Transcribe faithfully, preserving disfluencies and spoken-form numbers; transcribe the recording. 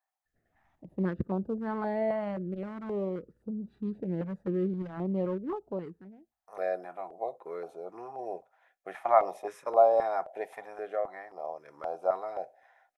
Afinal de contas, ela é neurocientista, neurocirurgiana, alguma coisa, né? É, neuro alguma coisa. Eu não. Vou te falar, não sei se ela é a preferida de alguém, não, né? Mas ela